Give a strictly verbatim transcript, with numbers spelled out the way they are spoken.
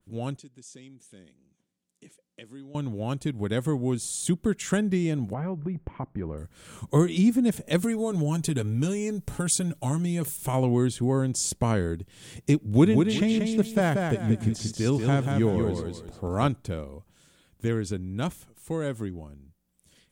wanted the same thing, if everyone wanted whatever was super trendy and wildly popular, or even if everyone wanted a million-person army of followers who are inspired, it wouldn't, wouldn't change, change the fact, fact that you can still, still have, have yours, yours pronto. There is enough for everyone.